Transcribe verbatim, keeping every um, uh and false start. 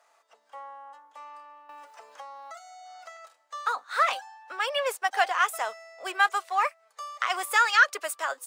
Oh, hi. My name is Makoto Aso. We met before? I was selling octopus pellets